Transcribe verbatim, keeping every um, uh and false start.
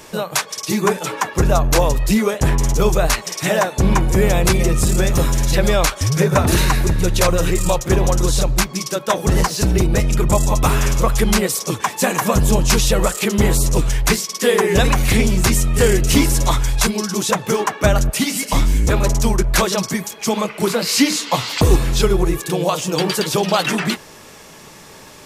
地轨不知道我地位，楼板海南嗯，原来你的滋味。下面陪伴我要叫的黑猫，别在网络上逼逼叨叨，活在现实里每一个 rap rap rockin' mirrors， 在你放纵就像 rockin' mirrors。This day let me clean this dirty， 啊，进入路上被我摆了 tease， 啊，两百度的烤箱 beef 装满裹上西施，啊，手里我的童话，寻找红色的筹码，牛逼。